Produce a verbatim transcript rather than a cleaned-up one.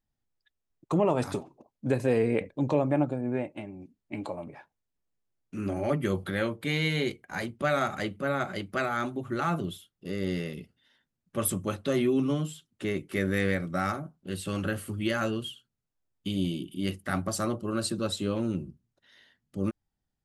¿Cómo lo ves tú desde un colombiano que vive en, en Colombia? No, yo creo que hay para, hay para, hay para ambos lados. Eh, por supuesto, hay unos que, que de verdad eh, son refugiados y, y están pasando por una situación